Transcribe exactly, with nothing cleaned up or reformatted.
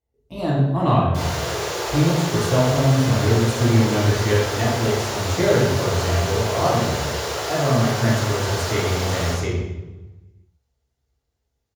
and unaudited. Payments for cell phones, Adobe Studio membership, Netflix, and charity, for example, are automated, as are my transfers to state A T and T.